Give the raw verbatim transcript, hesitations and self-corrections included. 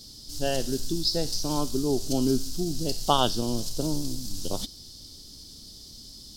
Faibles tous ces sanglots qu'on ne pouvait pas entendre.